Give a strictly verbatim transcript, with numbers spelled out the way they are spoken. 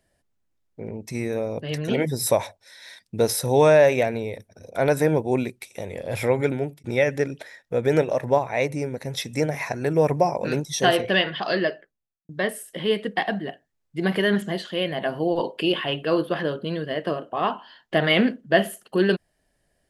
انت بتتكلمي فاهمني؟ في الصح. بس هو يعني انا زي ما بقولك، يعني الراجل ممكن يعدل ما بين الاربعه عادي، ما كانش الدين هيحلله اربعه، ولا مم. انت شايفه طيب ايه؟ تمام، هقول لك. بس هي تبقى قابله. دي ما كده ما اسمهاش خيانه. لو هو اوكي هيتجوز واحده واثنين وثلاثه واربعه، تمام، بس كل